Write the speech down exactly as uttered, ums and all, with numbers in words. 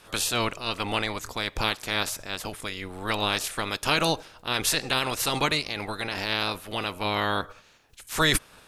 episode of the Money with Clay podcast. As hopefully you realized from the title, I'm sitting down with somebody and we're going to have one of our free